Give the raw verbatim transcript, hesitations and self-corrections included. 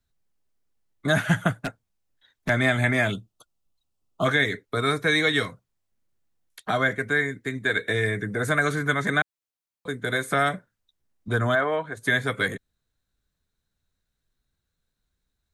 Genial, genial. Ok, pues entonces te digo yo. A ver, ¿qué te, te, inter- eh, ¿te interesa negocios internacionales? ¿Te interesa de nuevo gestión estratégica?